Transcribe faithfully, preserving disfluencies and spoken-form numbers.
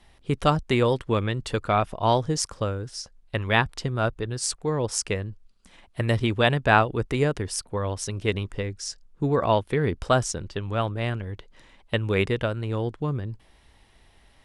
He thought the old woman took off all his clothes and wrapped him up in a squirrel skin, and that he went about with the other squirrels and guinea pigs, who were all very pleasant and well-mannered, and waited on the old woman.